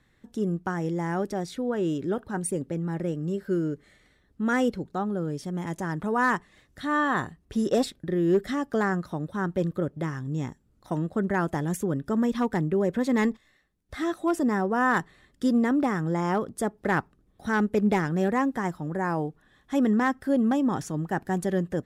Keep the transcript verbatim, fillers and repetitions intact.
กินไปแล้วจะช่วยลดความเสี่ยงเป็นมะเร็งนี่คือไม่ถูกต้องเลยใช่ไหมอาจารย์เพราะว่าค่า พี เอช หรือค่ากลางของความเป็นกรดด่างเนี่ยของคนเราแต่ละส่วนก็ไม่เท่ากันด้วยเพราะฉะนั้นถ้าโฆษณาว่ากินน้ำด่างแล้วจะปรับความเป็นด่างในร่างกายของเราให้มันมากขึ้นไม่เหมาะสมกับการเจริญเติบ